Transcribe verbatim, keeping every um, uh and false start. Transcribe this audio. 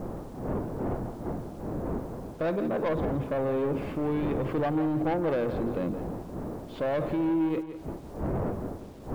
Pega o negócio, como eu falei, eu fui, eu fui lá num congresso, entende? Só que